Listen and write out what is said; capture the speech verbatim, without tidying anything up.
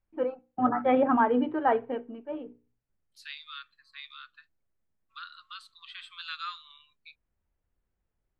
Free होना चाहिए, हमारी भी तो लाइफ है अपनी पे ही। सही बात है, सही बात है। ब- बस कोशिश में लगा हूँ कि